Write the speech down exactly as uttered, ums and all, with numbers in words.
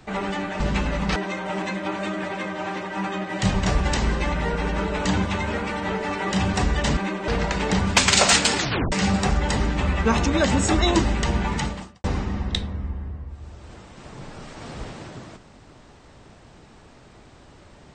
راح جوياك بالسمعين.